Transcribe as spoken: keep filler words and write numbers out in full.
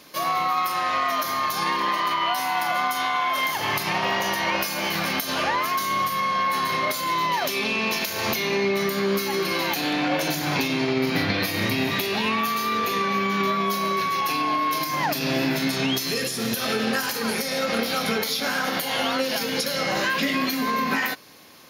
It's another night in hell, another child born in the tub. Can you imagine?